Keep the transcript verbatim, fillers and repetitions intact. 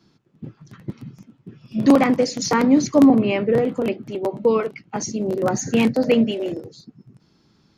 Durante sus años como miembro del colectivo Borg asimiló a cientos de individuos.